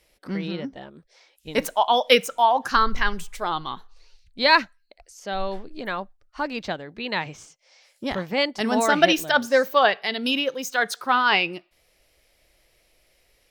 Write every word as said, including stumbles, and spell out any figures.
created mm-hmm. them. You know? It's all it's all compound trauma. Yeah. So, you know, hug each other. Be nice. Yeah. Prevent And when somebody Hitlers. stubs their foot and immediately starts crying,